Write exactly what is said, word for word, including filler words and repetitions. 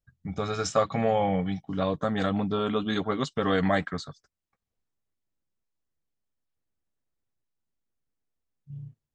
Entonces estaba como vinculado también al mundo de los videojuegos, pero de Microsoft.